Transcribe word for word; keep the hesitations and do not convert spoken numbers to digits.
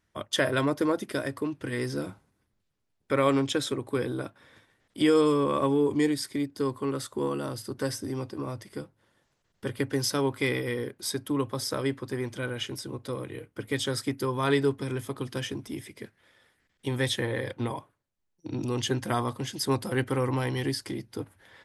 Cioè, la matematica è compresa, però non c'è solo quella. Io avevo- mi ero iscritto con la scuola a sto test di matematica perché pensavo che se tu lo passavi potevi entrare a scienze motorie, perché c'era scritto valido per le facoltà scientifiche. Invece no, non c'entrava con scienze motorie, però ormai mi ero iscritto.